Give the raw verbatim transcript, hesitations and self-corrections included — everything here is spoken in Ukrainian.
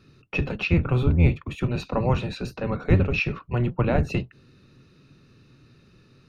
Читачі розуміють усю неспроможність системи хитрощів, маніпуляцій